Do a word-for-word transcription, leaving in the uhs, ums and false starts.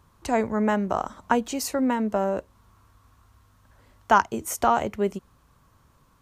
don't remember. I just remember that it started with